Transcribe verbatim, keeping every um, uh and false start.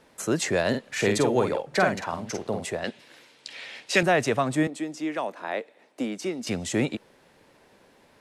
词权，谁就握有战场主动权。现在解放军军机绕台，抵近警巡。